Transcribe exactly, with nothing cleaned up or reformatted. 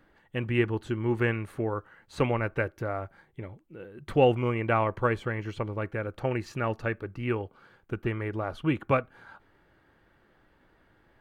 and be able to move in for someone at that, uh, you know, twelve million dollars price range or something like that, a Tony Snell type of deal that they made last week. But